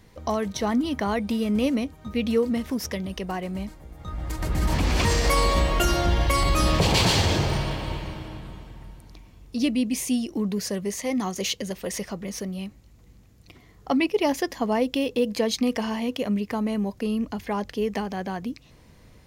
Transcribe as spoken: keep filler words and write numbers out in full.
और जानिएगा डीएनए में वीडियो महफूज करने के बारे में। ये बीबीसी उर्दू सर्विस है। नाजिश ज़फ़र से खबरें सुनिए। अमरीकी रियासत हवाई के एक जज ने कहा है कि अमरीका में मुक़ीम अफराद के दादा दादी